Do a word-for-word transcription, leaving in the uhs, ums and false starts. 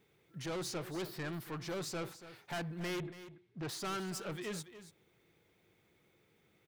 Joseph with him, for Joseph had made the sons of Israel